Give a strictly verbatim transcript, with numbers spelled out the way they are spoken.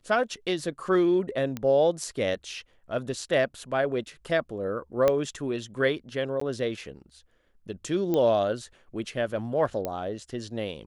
Such is a crude and bald sketch of the steps by which Kepler rose to his great generalizations, the two laws which have immortalized his name.